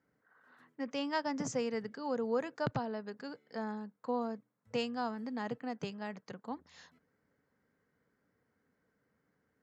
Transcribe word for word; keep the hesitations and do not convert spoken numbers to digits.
இந்த தேங்காய் கஞ்சி செய்கிறதுக்கு ஒரு ஒரு கப் அளவுக்கு கோ தேங்காய் வந்து நறுக்கின தேங்காய் எடுத்திருக்கோம்.